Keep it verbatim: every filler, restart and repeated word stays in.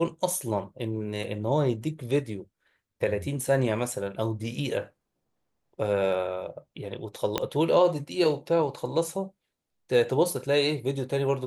كون اصلا ان ان هو يديك فيديو ثلاثين ثانيه مثلا او دقيقه، آه يعني وتخلص تقول اه دي دقيقه وبتاع وتخلصها، ت- تبص تلاقي ايه فيديو تاني برضو